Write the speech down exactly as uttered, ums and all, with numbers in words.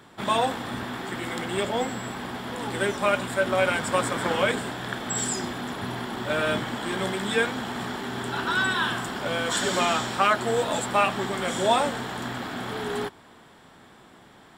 Bau für die Nominierung. Die Grillparty fährt leider ins Wasser für euch. Ähm, wir nominieren äh, Firma Hako aus Papenburg und der Moor.